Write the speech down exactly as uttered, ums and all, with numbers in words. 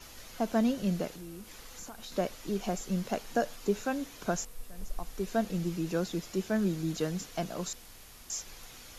happening in that way, such that it has impacted different perceptions of different individuals with different religions and also